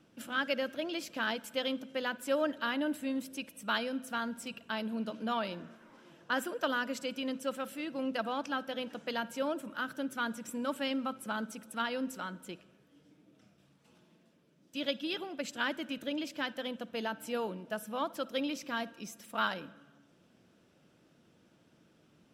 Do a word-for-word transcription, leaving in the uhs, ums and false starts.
Die Frage der Dringlichkeit der Interpellation einundfünfzig zweiundzwanzig hundertneun. Als Unterlage steht Ihnen zur Verfügung der Wortlaut der Interpellation vom achtundzwanzigsten November zweitausendzweiundzwanzig. Die Regierung bestreitet die Dringlichkeit der Interpellation. Das Wort zur Dringlichkeit ist frei.